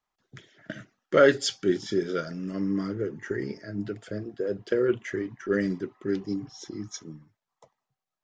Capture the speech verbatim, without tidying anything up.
Both species are non-migratory and defend their territory during the breeding season.